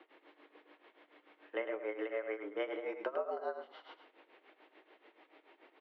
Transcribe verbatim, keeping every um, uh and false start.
Левый, левый, левый, доллар.